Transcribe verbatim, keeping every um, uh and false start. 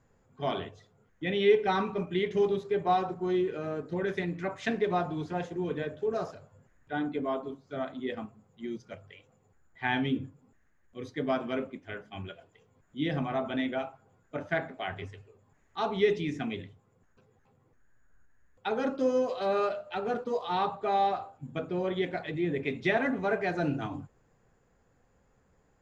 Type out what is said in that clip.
College, यानी ये काम कंप्लीट हो तो उसके बाद कोई थोड़े से इंटरप्शन के बाद दूसरा शुरू हो जाए, थोड़ा सा टाइम के बाद दूसरा ये हम यूज करते हैं हैविंग, और उसके बाद वर्ब की थर्ड फॉर्म लगाते हैं, ये हमारा बनेगा परफेक्ट पार्टिसिपल। अब ये चीज समझ लें, अगर तो अगर तो आपका बतौर ये ये देखिए Jared work as a noun,